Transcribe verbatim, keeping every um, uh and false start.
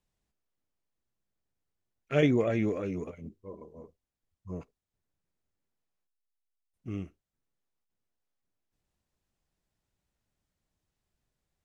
ايوه ايوه ايوه ايوه آه، آه، آه. مم.